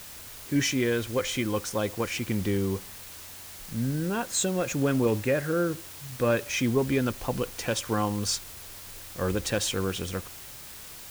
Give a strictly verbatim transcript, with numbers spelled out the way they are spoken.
who she is, what she looks like, what she can do. Not so much when we'll get her, but she will be in the public test realms, or the test servers as they're